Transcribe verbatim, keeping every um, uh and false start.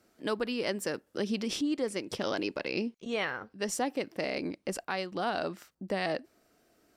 Nobody ends up, like, he he doesn't kill anybody. Yeah. The second thing is I love that